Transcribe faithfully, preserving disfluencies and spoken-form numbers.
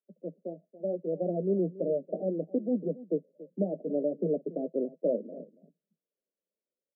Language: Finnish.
koska valtiovarainministeriöstä annettu budjetti maakunnalle ja sillä pitää tulla toimeen.